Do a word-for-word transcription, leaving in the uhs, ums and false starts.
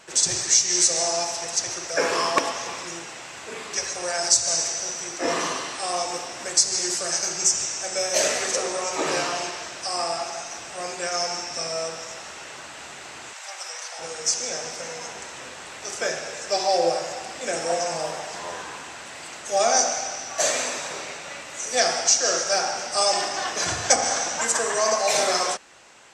You take your shoes off, you take your belt off, you get harassed by a couple of people, um, make some new friends, and then you have to run down, uh, run down the, what do they call this? You know, the thing, the thing, the hallway, you know, the long hallway. What? Yeah, sure, that. Um, you have to run all around.